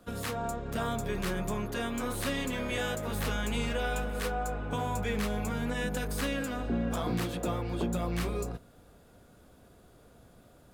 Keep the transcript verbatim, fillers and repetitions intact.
Там під небом темно синім, як останній раз. Обійми мене так сильно, а музика, музика мила.